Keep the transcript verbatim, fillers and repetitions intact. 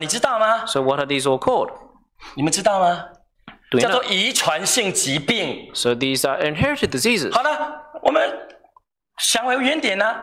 你知道吗 ？So what are these all called? 你们知道吗？叫做遗传性疾病。So these are inherited diseases. 好了，我们想回原点呢、啊。